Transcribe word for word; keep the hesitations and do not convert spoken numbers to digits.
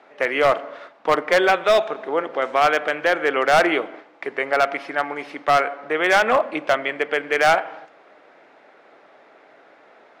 exterior. ¿Por qué en las dos? Porque bueno, pues va a depender del horario que tenga la piscina municipal de verano y también dependerá